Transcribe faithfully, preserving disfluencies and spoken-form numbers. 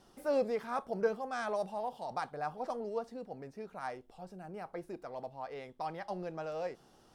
สืบสิครับผมเดินเข้ามารปภก็ขอบัตรไปแล้วเขาก็ต้องรู้ว่าชื่อผมเป็นชื่อใครเพราะฉะนั้นเนี่ยไปสืบจากรปภเองตอนนี้เอาเงินมาเลย